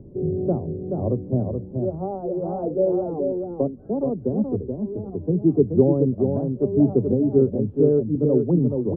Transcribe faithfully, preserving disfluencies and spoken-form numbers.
South, south of town, out of town. You're high, you're high, go around, go around. But what audacity to think you could join a masterpiece of nature and share even a windstroke